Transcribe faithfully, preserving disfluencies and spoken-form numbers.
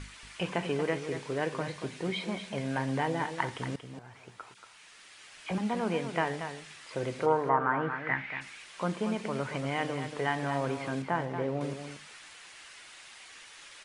Esta figura circular constituye el mandala alquimista básico. El mandala oriental, sobre todo el lamaísta, contiene por lo general un plano horizontal de un